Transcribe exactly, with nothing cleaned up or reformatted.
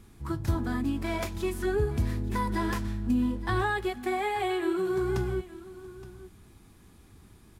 言葉にできずただ見上げてる